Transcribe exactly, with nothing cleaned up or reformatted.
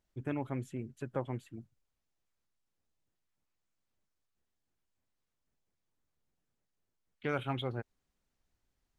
ميتين وخمسين، ستة وخمسين. كده خمسة وتلاتين.